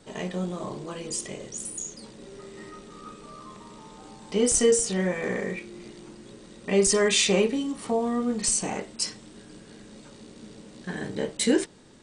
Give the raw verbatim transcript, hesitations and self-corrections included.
I don't know what is this. This is a razor shaving foam set and a tooth